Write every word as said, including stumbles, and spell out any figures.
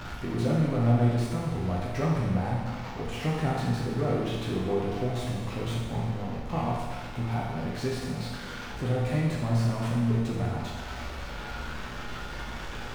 It was only when I made a stumble like a drunken man, or struck out into the road to avoid a horseman close upon me on the path who had no existence, that I came to myself and looked about.